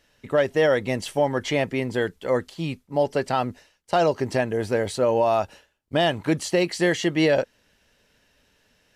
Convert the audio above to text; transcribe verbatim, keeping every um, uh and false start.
right there against former champions or or key multi-time title contenders there. So, uh, man, good stakes there. Should be a